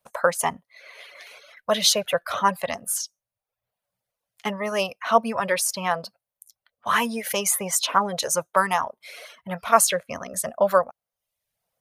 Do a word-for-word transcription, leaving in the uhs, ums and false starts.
person? What has shaped your confidence? And really help you understand why you face these challenges of burnout and imposter feelings and overwhelm.